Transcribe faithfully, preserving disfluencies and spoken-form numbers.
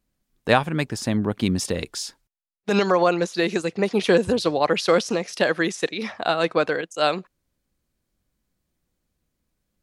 They often make the same rookie mistakes. The number one mistake is like making sure that there's a water source next to every city, uh, like whether it's um